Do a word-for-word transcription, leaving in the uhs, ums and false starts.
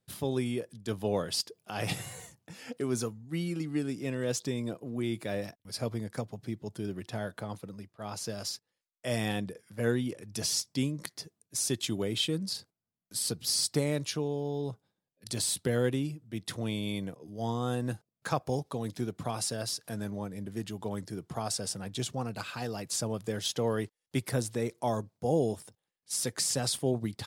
fully divorced. I it was a really, really interesting week. I was helping a couple people through the Retire Confidently process, and very distinct situations, substantial disparity between one couple going through the process and then one individual going through the process. And I just wanted to highlight some of their story because they are both successful retirees.